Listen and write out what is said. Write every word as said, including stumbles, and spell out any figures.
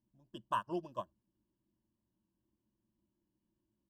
มึงปิดปากลูกมึงก่อน